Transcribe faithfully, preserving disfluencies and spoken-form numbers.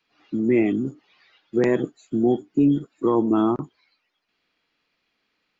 Men were smoking from a